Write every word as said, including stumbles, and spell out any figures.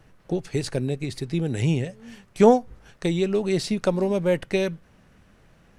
को फेस करने की स्थिति में नहीं है। क्यों कि ये लोग एसी कमरों में बैठ के